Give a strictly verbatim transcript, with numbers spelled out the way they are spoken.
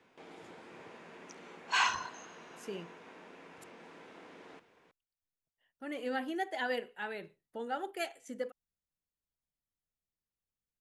Sí. Bueno, imagínate, a ver, a ver, pongamos que si te